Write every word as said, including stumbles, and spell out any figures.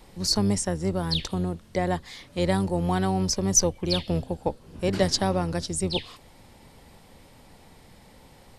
busomesa ziba ntono ddala era ng'omwana w'omusomesa okulya ku nkoko edda kyabanga kizibu.